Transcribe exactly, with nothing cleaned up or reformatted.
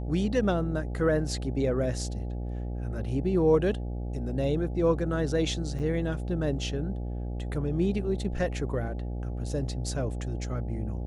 We demand that Kerensky be arrested and that he be ordered, in the name of the organizations hereinafter mentioned, to come immediately to Petrograd and present himself to the tribunal.